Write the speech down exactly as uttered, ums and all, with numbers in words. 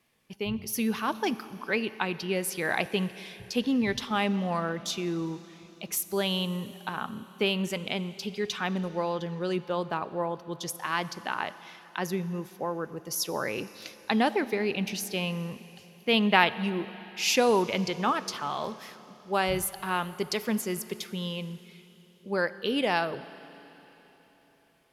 I think so you have, like, great ideas here. I think taking your time more to explain, um, things and and take your time in the world and really build that world will just add to that as we move forward with the story. Another very interesting thing that you showed and did not tell was, um, the differences between where Ada